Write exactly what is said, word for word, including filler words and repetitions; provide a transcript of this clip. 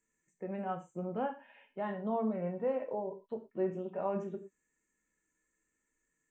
sistemin aslında yani normalinde o toplayıcılık, avcılık